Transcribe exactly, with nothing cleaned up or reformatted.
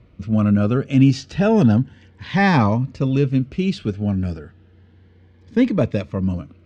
with one another, and he's telling them how to live in peace with one another. Think about that for a moment.